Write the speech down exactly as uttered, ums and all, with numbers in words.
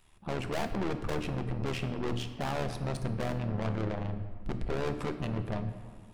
I was rapidly approaching the condition in which Alice must have been in Wonderland, prepared for anything.